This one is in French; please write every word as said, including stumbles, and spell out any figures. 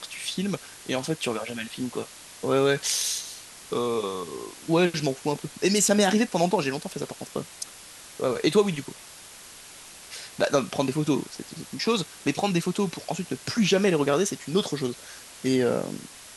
tu filmes, et en fait tu regardes jamais le film, quoi. Ouais, ouais. Euh... Ouais, je m'en fous un peu. Et, mais ça m'est arrivé pendant longtemps, j'ai longtemps fait ça par contre. Ouais, ouais. Et toi, oui, du coup. Bah, non, prendre des photos, c'est une chose, mais prendre des photos pour ensuite ne plus jamais les regarder, c'est une autre chose. Et, euh...